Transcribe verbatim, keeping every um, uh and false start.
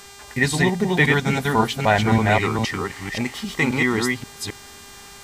It is a little bit bigger than the first by a magnitude, and the key thing here is